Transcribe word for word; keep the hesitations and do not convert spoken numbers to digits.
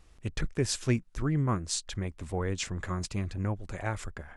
It took this fleet three months to make the voyage from Constantinople to Africa.